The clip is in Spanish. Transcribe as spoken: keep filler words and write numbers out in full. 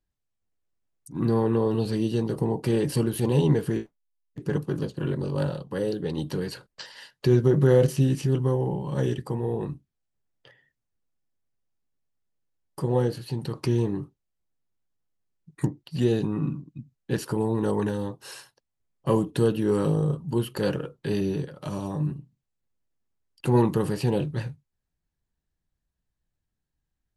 No, no, no seguí yendo, como que solucioné y me fui, pero pues los problemas van, a- vuelven y todo eso. Entonces voy, voy a ver si, si vuelvo a ir como, como a eso. Siento que, que en- es como una buena autoayuda buscar eh, a, como un profesional.